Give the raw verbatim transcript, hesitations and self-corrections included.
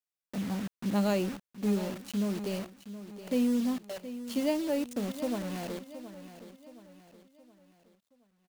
長い冬をしのいでっていうな、自然がいつもそばにある